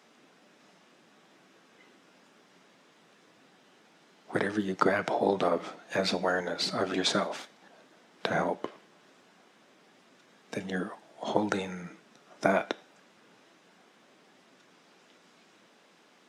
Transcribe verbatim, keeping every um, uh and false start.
Whatever you grab hold of as awareness of yourself to help, then you're holding that.